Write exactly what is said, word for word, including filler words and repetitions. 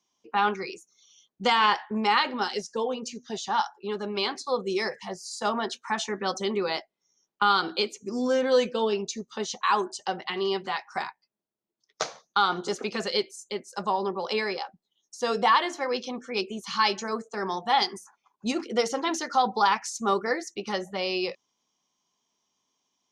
boundaries that magma is going to push up. You know, the mantle of the earth has so much pressure built into it. Um, it's literally going to push out of any of that crack, um, just because it's, it's a vulnerable area. So that is where we can create these hydrothermal vents. You, they're, sometimes they're called black smokers because they